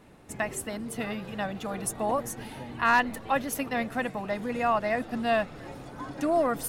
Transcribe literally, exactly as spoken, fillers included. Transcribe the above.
Best thing to, you know, enjoy the sports, and I just think they're incredible. They really are. They open the door of